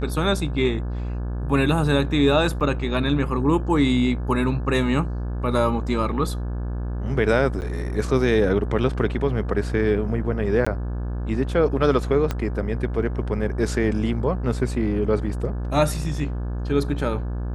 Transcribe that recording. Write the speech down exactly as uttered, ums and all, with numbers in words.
personas y que ponerlos a hacer actividades para que gane el mejor grupo y poner un premio para motivarlos. ¿Verdad? Eh, Esto de agruparlos por equipos me parece muy buena idea. Y de hecho, uno de los juegos que también te podría proponer es el Limbo. No sé si lo has visto. Ah, sí, sí, sí. Sí lo he escuchado.